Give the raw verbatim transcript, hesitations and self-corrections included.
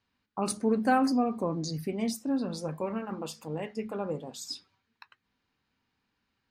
Els portals, balcons i finestres es decoren amb esquelets i calaveres.